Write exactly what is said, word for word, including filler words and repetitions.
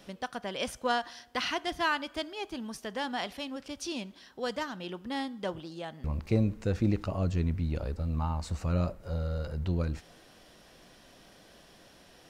منطقة الإسكوا تحدث عن التنمية المستدامة ألفين وثلاثين ودعم لبنان دوليا. كانت في لقاءات جانبية أيضا مع سفراء الدول.